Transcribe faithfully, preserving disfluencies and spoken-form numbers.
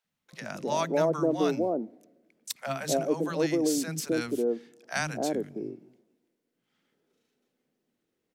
Yeah, log, log number, number one, one uh, is uh, an overly, overly sensitive, sensitive attitude. attitude.